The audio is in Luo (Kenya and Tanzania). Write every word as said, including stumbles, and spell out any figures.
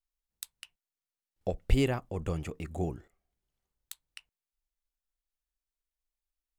Opira odonjo e gol.